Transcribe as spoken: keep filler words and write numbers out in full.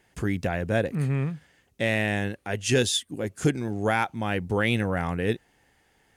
pre-diabetic. Mm-hmm. And I just I couldn't wrap my brain around it.